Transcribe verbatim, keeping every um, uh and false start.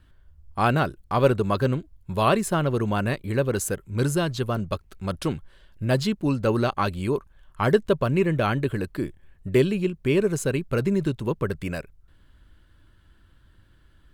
ஆனால் அவரது மகனும் வாரிசானவருமான இளவரசர் மிர்சா ஜவான் பக்த் மற்றும் நஜிப் உல் தௌலா ஆகியோர் அடுத்த பன்னிரண்டு ஆண்டுகளுக்கு டெல்லியில் பேரரசரை பிரதிநிதித்துவப்படுத்தினர்.